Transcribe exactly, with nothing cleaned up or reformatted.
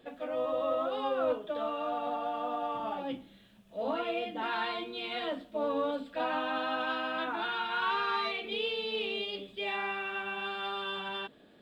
крутой, ой, да не спускай.